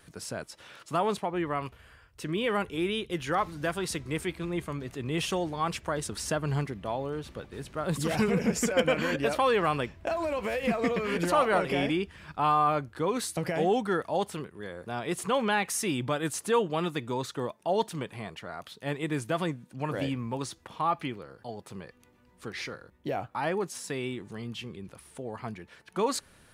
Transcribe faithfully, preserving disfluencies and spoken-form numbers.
the sets. So that one's probably around, to me, around eighty. It dropped definitely significantly from its initial launch price of seven hundred dollars, but it's, it's, yeah, seven hundred, yep. It's probably around like a little bit, yeah, a little bit of a drop. It's probably around okay. eighty. Uh, Ghost okay. Ogre Ultimate Rare. Now it's no Max C, but it's still one of the Ghost Girl Ultimate hand traps, and it is definitely one of right. the most popular Ultimate for sure. Yeah, I would say ranging in the four hundred. Ghost